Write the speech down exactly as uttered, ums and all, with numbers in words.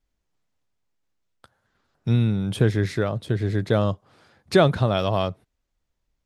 嗯，确实是啊，确实是这样。这样看来的话，